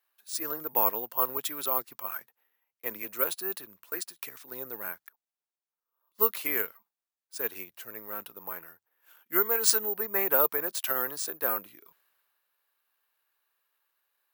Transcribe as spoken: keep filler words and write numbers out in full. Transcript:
sealing the bottle upon which he was occupied, and he addressed it and placed it carefully in the rack. "Look here," said he, turning round to the miner. "Your medicine will be made up in its turn and sent down to you.